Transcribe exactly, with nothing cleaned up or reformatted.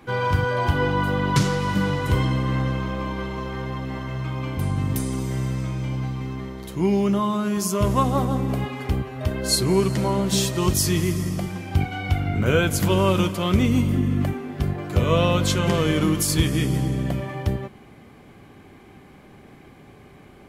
Tu noi zavak, surp mastoci, med zvartani, kačaj ruci.